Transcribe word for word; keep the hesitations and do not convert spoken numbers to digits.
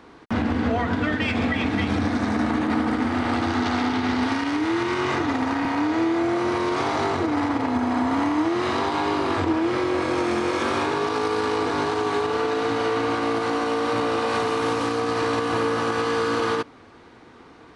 or thirty-three feet.